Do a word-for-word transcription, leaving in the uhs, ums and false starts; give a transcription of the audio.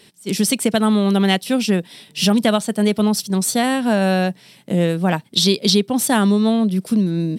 je sais que c'est pas dans mon dans ma nature. Je j'ai envie d'avoir cette indépendance financière. Euh, euh, voilà. J'ai j'ai pensé à un moment du coup de me,